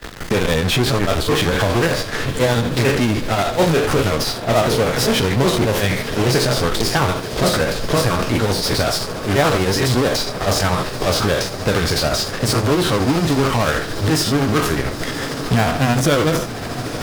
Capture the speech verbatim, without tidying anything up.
And she was talking about this book she read called This. And you know, the uh, ultimate cliff notes about this book, essentially, most people think the way success works is talent plus grit plus talent equals success. The reality is, it's grit plus talent plus grit that brings success. And so those who are willing to work hard, this will work for you. Yeah, and so let's